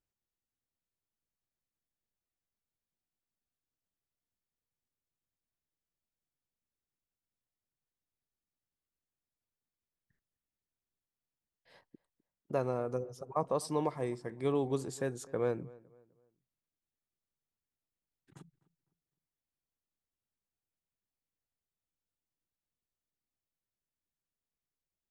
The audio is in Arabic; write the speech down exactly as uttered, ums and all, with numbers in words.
ده انا ده انا سمعت اصلا ان هم هيسجلوا جزء سادس كمان.